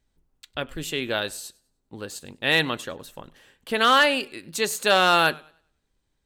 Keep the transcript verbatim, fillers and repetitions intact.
I appreciate you guys listening. And Montreal was fun. Can I just, uh...